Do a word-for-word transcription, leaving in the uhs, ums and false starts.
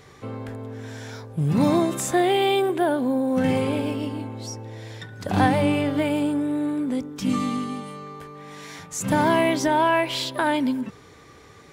Waltzing the waves, diving the deep, stars are shining.